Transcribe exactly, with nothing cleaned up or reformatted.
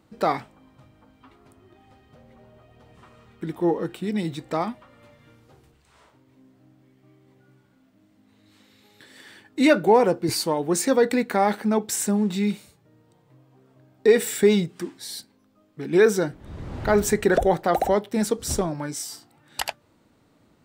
Tá. Clicou aqui, né, editar. E agora, pessoal, você vai clicar na opção de efeitos, beleza? Caso você queira cortar a foto, tem essa opção, mas